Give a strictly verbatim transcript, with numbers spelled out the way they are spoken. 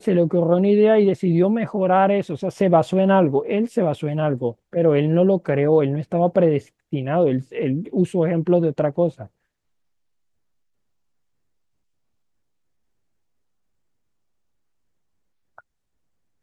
se le ocurrió una idea y decidió mejorar eso, o sea, se basó en algo, él se basó en algo, pero él no lo creó, él no estaba predestinado, él, él usó ejemplos de otra cosa.